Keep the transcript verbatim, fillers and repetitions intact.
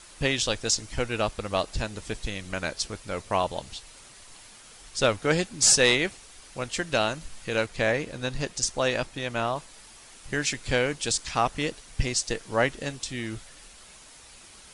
page like this and code it up in about ten to fifteen minutes with no problems. So go ahead and save. Once you're done, hit OK, and then hit Display F B M L. Here's your code. Just copy it, paste it right into